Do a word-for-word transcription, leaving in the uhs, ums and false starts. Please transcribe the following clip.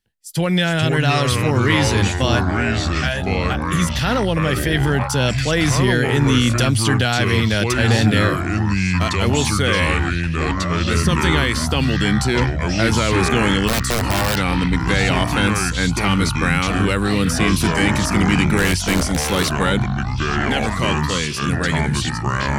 It's twenty-nine hundred dollars for a reason, but I, I, he's kind of one of my favorite uh, plays here in the dumpster diving uh, tight end era. I, I will say, it's something I stumbled into as I was going a little too hard on the McVay offense and Thomas Brown, who everyone seems to think is going to be the greatest thing since sliced bread. Never called plays in the regular season.